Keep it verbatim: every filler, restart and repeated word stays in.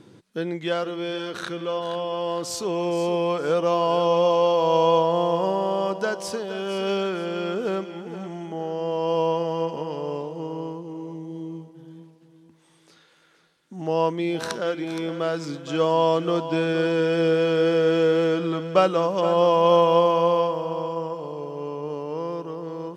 بنگر به اخلاص و ارادت ما، ما میخریم از جان و دل بلا